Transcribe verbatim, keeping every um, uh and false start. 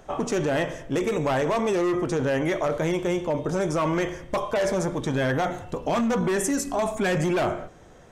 पूछे जाएं, लेकिन वाइवा में जरूर पूछे जाएंगे और कहीं कहीं कंपटीशन एग्जाम में पक्का इसमें से पूछा जाएगा। तो on the basis of flagella,